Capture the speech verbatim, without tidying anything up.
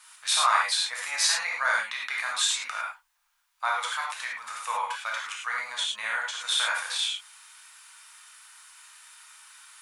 Besides, if the ascending road did become steeper, I was comforted with the thought that it was bringing us nearer to the surface.